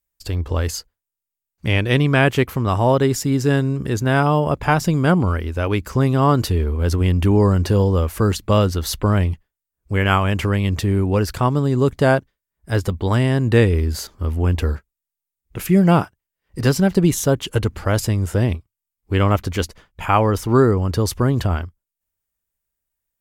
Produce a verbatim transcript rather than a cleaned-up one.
place. And any magic from the holiday season is now a passing memory that we cling on to as we endure until the first buzz of spring. We are now entering into what is commonly looked at as the bland days of winter. But fear not, it doesn't have to be such a depressing thing. We don't have to just power through until springtime.